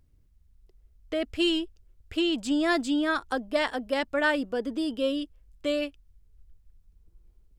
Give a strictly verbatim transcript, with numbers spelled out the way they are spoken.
ते फ्ही फ्ही जि'यां जि'यां अग्गै अग्गै पढ़ाई बधदी गेई ते